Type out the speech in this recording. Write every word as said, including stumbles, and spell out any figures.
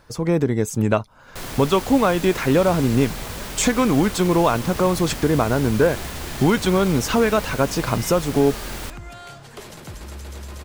소개해드리겠습니다. 먼저 콩 아이디 달려라 하니님. 최근 우울증으로 안타까운 소식들이 많았는데 우울증은 사회가 다 같이 감싸주고